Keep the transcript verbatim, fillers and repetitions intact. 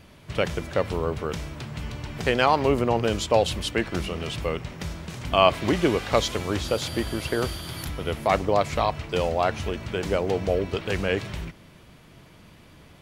protective cover over it. Okay, now I'm moving on to install some speakers in this boat. Uh, we do a custom recessed speakers here at the fiberglass shop. They'll actually, they've got a little mold that they make.